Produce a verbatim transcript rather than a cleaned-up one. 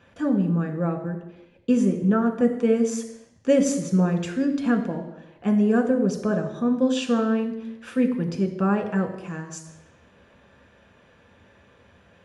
Tell me, my Robert, is it not that this, this is my true temple, and the other was but a humble shrine frequented by outcasts?